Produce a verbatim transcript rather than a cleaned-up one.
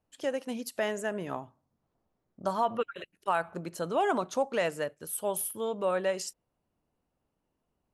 Türkiye'dekine hiç benzemiyor. Daha böyle farklı bir tadı var ama çok lezzetli. Soslu böyle işte